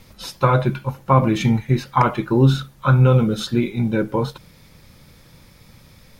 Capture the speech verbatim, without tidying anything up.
started off publishing his articles anonymously in the Post.